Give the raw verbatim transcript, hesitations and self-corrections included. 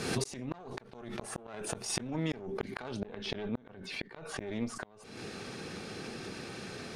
то сигнал, который посылается всему миру при каждой очередной ратификации Римского